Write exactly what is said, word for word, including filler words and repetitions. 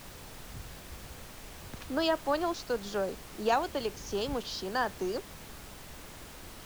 ну я понял что джой я вот алексей мужчина а ты